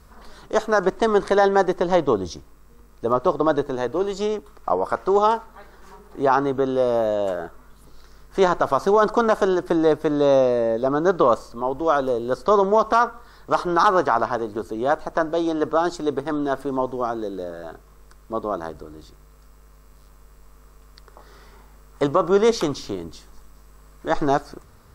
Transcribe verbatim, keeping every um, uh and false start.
احنا بتتم من خلال مادة الهيدرولوجي. لما تاخذوا مادة الهيدرولوجي او اخذتوها يعني بال فيها تفاصيل، وان كنا في ال في ال في ال لما ندرس موضوع الستورم موتر راح نعرج على هذه الجزئيات حتى نبين البرانش اللي بهمنا في موضوع موضوع الهيدرولوجي. البوبوليشن تشينج، احنا